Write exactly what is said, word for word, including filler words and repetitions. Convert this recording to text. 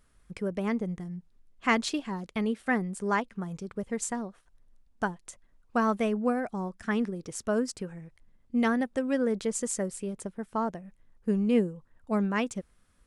to abandon them, had she had any friends like-minded with herself. But, while they were all kindly disposed to her, none of the religious associates of her father, who knew, or might have